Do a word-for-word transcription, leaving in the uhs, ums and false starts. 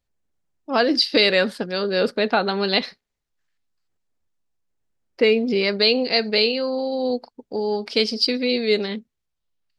Olha a diferença, meu Deus, coitada da mulher. Entendi. É bem, é bem o, o que a gente vive, né?